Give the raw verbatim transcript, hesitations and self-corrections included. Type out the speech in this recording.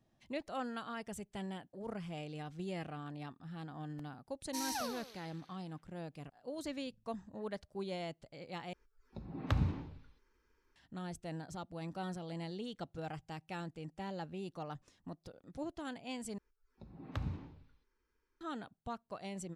Nyt on aika sitten urheilija vieraan ja hän on KuPSin naisten hyökkääjä Aino Kröger. Uusi viikko, uudet kujeet ja naisten Sapuen kansallinen liiga pyörähtää käyntiin tällä viikolla, mutta puhutaan ensin. Ihan pakko ensin